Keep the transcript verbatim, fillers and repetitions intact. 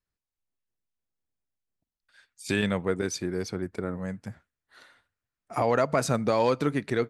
Sí, no puedes decir eso literalmente. Ahora pasando a otro que creo